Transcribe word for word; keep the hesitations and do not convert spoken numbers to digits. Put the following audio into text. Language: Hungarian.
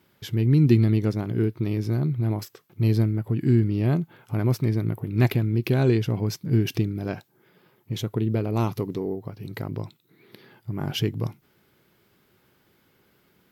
és még mindig nem igazán őt nézem, nem azt nézem meg, hogy ő milyen, hanem azt nézem meg, hogy nekem mi kell, és ahhoz ő stimmele. És akkor így bele látok dolgokat inkább a, a másikba.